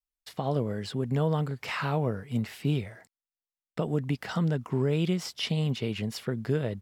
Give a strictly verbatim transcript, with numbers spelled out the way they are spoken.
followers would no longer cower in fear, but would become the greatest change agents for good